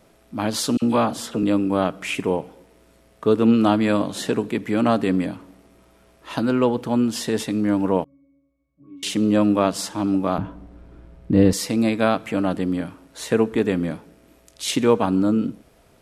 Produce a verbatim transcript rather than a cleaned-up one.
말씀과 성령과 피로 거듭나며 새롭게 변화되며 하늘로부터 온 새 생명으로 심령과 삶과 내 생애가 변화되며 새롭게 되며 치료받는